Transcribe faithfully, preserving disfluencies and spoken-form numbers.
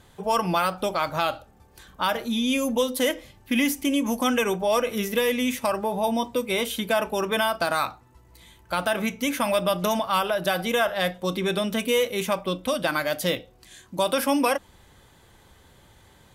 উপর মারাত্মক আঘাত। আর ইইউ বলছে ফিলিস্তিনি ভূখণ্ডের উপর ইসরায়েলি সার্বভৌমত্বকে স্বীকার করবে না তারা। কাতার ভিত্তিক সংবাদ মাধ্যম আল জাজিরার এক প্রতিবেদন থেকে এইসব তথ্য জানা গেছে। গত সোমবার